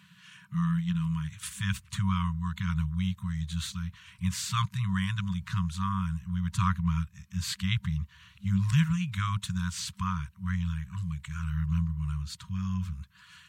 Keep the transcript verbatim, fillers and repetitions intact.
or, you know, my fifth two-hour workout in a week where you just like, and something randomly comes on, and we were talking about escaping, you literally go to that spot where you're like, oh my God, I remember when I was twelve, and